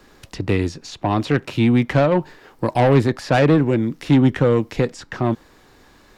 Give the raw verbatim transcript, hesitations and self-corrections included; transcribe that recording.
Today's sponsor, KiwiCo. We're always excited when KiwiCo kits come